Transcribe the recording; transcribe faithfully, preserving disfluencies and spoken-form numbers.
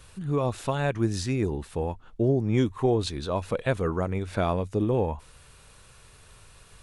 who are fired with zeal for all new causes are forever running afoul of the law.